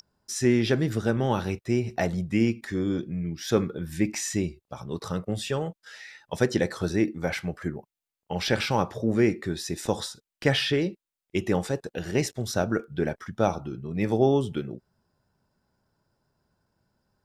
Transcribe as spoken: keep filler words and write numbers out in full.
s'est jamais vraiment arrêté à l'idée que nous sommes vexés par notre inconscient. En fait, il a creusé vachement plus loin, en cherchant à prouver que ces forces cachées étaient en fait responsables de la plupart de nos névroses, de nos